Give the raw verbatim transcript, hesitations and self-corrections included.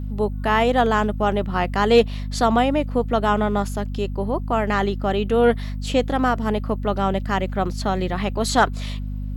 बोकाएर लानुपर्ने भएकाले समयमै खोप लगाउन नसकिएको हो। कर्णाली करिडोर क्षेत्रमा भने खोप लगाउने कार्यक्रम चलिरहेको छ।